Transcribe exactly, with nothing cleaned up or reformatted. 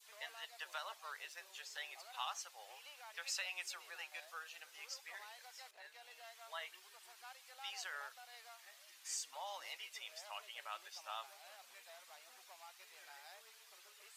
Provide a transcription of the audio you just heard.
And the developer isn't just saying it's possible, they're saying it's a really good version of the experience. And, like, these are small indie teams talking about this stuff.